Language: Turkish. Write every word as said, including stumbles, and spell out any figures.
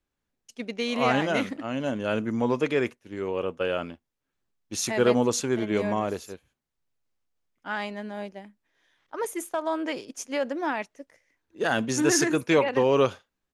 gibi değil yani. Aynen, aynen. Yani bir mola da gerektiriyor o arada yani. Bir sigara Evet, molası veriliyor veriyoruz. maalesef. Aynen öyle. Ama siz salonda içiliyor değil mi artık? Yani bizde sıkıntı yok, Sigara. doğru.